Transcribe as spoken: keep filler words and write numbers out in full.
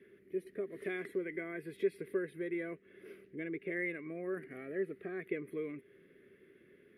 Just a couple tasks with it, guys. It's just the first video. I'm going to be carrying it more. Uh, there's a pack influence.